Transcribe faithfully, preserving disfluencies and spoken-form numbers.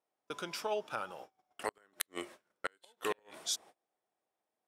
The control panel. Odemknij. Ečko.